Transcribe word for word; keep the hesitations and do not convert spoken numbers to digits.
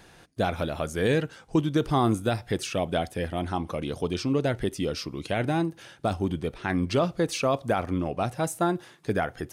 در حال حاضر حدود پانزده پتشاپ در تهران همکاری خودشون رو در پتیا شروع کردند و حدود پنجاه پتشاپ در نوبت هستند که در پتیا